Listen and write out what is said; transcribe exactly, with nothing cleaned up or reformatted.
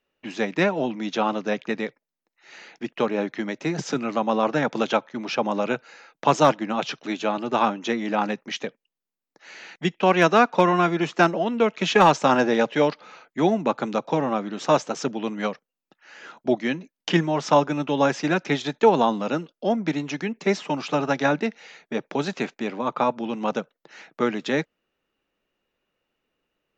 düzeyde olmayacağını da ekledi. Victoria hükümeti sınırlamalarda yapılacak yumuşamaları pazar günü açıklayacağını daha önce ilan etmişti. Victoria'da koronavirüsten on dört kişi hastanede yatıyor, yoğun bakımda koronavirüs hastası bulunmuyor. Bugün Kilmore salgını dolayısıyla tecritte olanların on birinci gün test sonuçları da geldi ve pozitif bir vaka bulunmadı. Böylece